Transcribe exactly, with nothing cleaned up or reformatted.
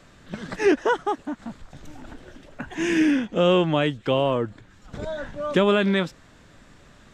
Oh my god. क्या बोला ने